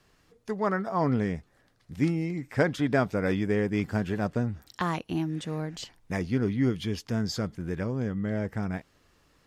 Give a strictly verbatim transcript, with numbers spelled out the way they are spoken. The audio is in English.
The one and only, the Country Dumpling. Are you there, the Country Dumpling? I am, George. Now, you know, you have just done something that only Americana